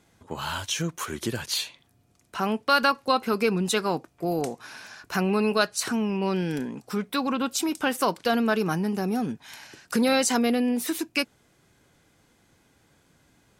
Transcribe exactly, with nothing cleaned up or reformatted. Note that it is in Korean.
아주 불길하지. 방바닥과 벽에 문제가 없고 방문과 창문, 굴뚝으로도 침입할 수 없다는 말이 맞는다면 그녀의 자매는 수수께끼